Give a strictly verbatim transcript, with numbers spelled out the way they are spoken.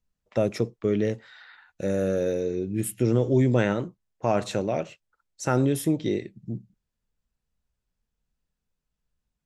Daha çok böyle e, düsturuna uymayan parçalar. Sen diyorsun ki